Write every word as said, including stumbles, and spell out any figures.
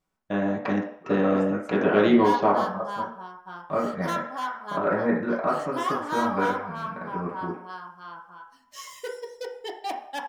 آه كانت آه أصلًا كانت سريعة غريبة ها ها وصعبة. ها ها ها آه ها يعني ها ها آه يعني لأ أصلًا ها لسه خسرانة ها امبارح من ها ها ها ليفربول. ها ها ها